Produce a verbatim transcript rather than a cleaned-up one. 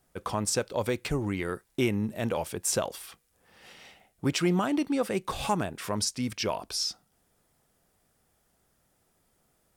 the concept of a career in and of itself. Which reminded me of a comment from Steve Jobs.